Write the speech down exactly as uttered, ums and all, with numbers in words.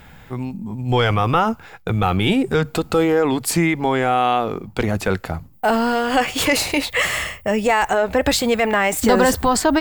Moja mama, mami, toto je Luci, moja priateľka. Uh, ježiš, ja, uh, prepáčte, neviem nájsť. Dobré spôsoby?